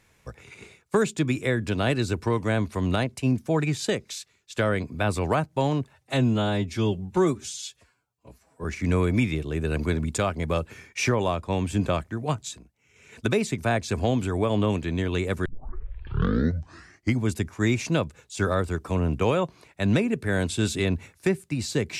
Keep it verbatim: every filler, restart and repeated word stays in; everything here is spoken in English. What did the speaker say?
First to be aired tonight is a program from nineteen forty-six, starring Basil Rathbone and Nigel Bruce. Of course, you know immediately that I'm going to be talking about Sherlock Holmes and Doctor Watson. The basic facts of Holmes are well known to nearly every... He was the creation of Sir Arthur Conan Doyle and made appearances in fifty-six